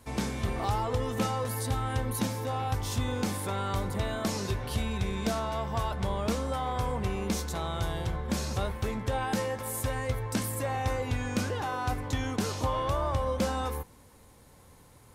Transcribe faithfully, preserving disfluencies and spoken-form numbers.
All of those times you thought you found him, the key to your heart, more alone each time. I think that it's safe to say you'd have to hold a